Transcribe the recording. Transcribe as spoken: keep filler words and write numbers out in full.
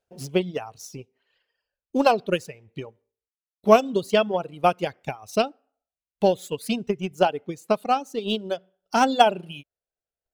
svegliarsi. Un altro esempio. Quando siamo arrivati a casa, posso sintetizzare questa frase in all'arrivo.